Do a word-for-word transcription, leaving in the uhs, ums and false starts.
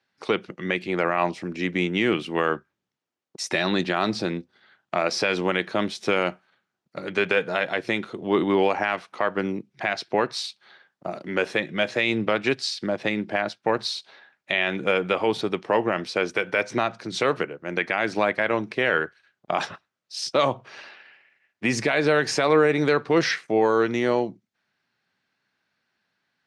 clip making the rounds from G B News where Stanley Johnson uh, says when it comes to uh, that, that I, I think we, we will have carbon passports, uh, methane, methane budgets, methane passports. And uh, the host of the program says that that's not conservative. And the guy's like, I don't care. Uh, so these guys are accelerating their push for neo